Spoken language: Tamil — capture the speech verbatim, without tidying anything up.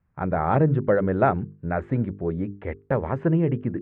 அந்த ஆரஞ்சு பழமெல்லாம் நசுங்கி போய் கெட்ட வாசனை அடிக்குது.